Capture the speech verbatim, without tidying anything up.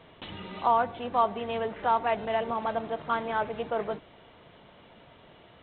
और chief of the naval staff admiral Mohammad Amjad Khan ने आज़ादी की तुर्बत